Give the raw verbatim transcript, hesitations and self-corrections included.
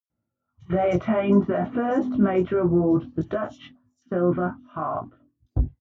They attained their first major award, the Dutch Silver Harp.